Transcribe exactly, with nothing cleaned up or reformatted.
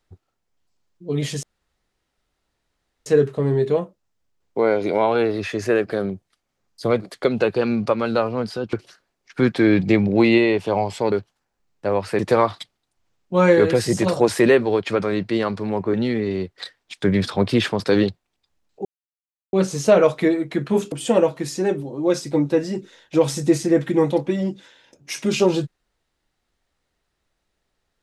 Riche et célèbre quand même, et toi? Ouais, en vrai, riche et célèbre quand même. Parce qu'en fait, comme t'as quand même pas mal d'argent et tout ça, tu, tu peux te débrouiller et faire en sorte de- d'avoir ça, et cetera. Et Ouais, après, c'est si t'es trop ça. célèbre, tu vas dans des pays un peu moins connus et tu peux vivre tranquille, je pense, ta vie. Ouais, c'est ça, alors que, que pauvre option, alors que célèbre, ouais, c'est comme t'as dit, genre si t'es célèbre que dans ton pays, tu peux changer